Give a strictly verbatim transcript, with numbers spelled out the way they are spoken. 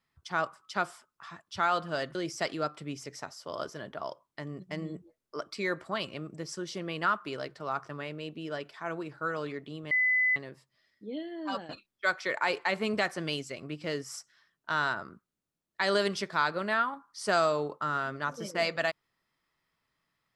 child, tough childhood really set you up to be successful as an adult. And, mm-hmm. and to your point, the solution may not be like to lock them away. Maybe like, how do we hurdle your demon kind of yeah. help you structure it? I, I think that's amazing because um, I live in Chicago now. So um, not to say, but I,